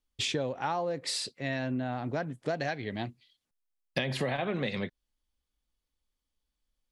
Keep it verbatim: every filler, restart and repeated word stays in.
show, Alex, and uh, I'm glad glad to have you here, man. Thanks for having me.